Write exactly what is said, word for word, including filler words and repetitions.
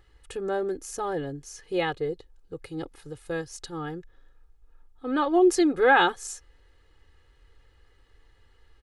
After a moment's silence, he added, looking up for the first time, "I'm not wanting brass."